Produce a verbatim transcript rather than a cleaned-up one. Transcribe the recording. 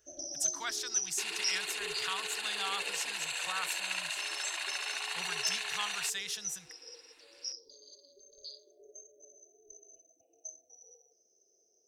It's a question that we seek to answer in counseling offices and classrooms, over deep conversations and